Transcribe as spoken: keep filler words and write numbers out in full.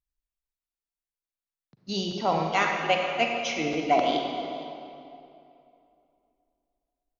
兒童壓力的處理